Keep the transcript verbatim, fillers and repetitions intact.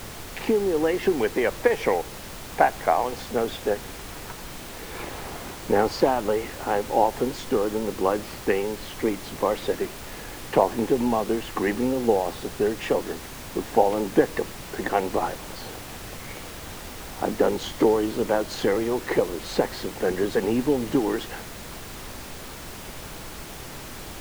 accumulation with the official Pat Collins snow stick. Now, sadly, I've often stood in the blood-stained streets of our city, talking to mothers grieving the loss of their children who've fallen victim to gun violence. I've done stories about serial killers, sex offenders, and evildoers